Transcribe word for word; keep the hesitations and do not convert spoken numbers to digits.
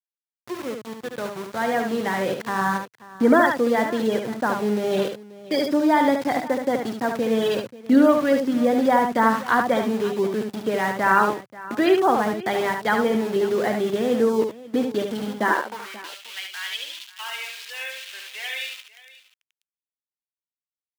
ဥပဒေပြုလွှတ်တော်ကိုတွားရောက်လေ့လာတဲ့အခါမြန်မာအစိုးရတည်ရဲ့ဦးဆောင်မှုနဲ့စစ်အစိုးရလက်ထက်အဆက်ဆက်တည်ဆောက်ခဲ့တဲ့ယူရိုကရေစီယန္တရားကြားအားပြိုင်မှုတွေကိုတွေ့ရှိခဲ့တာကြောင့်အတွေးခေါ်ပိုင်းဆိုင်ရာပြောင်းလဲမှုတွေလိုအပ်နေတယ်လို့ Miz Yanghee က